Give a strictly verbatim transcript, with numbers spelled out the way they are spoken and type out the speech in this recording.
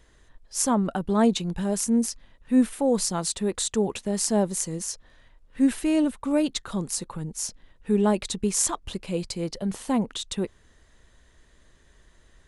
Some obliging persons who force us to extort their services, who feel of great consequence, who like to be supplicated and thanked to